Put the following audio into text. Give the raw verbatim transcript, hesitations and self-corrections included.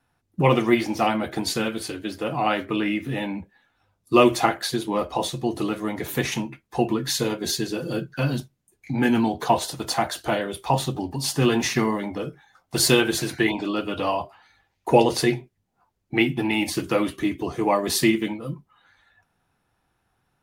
one of the reasons I'm a conservative is that I believe in low taxes where possible, delivering efficient public services at, at, at as minimal cost to the taxpayer as possible, but still ensuring that the services being delivered are quality, meet the needs of those people who are receiving them.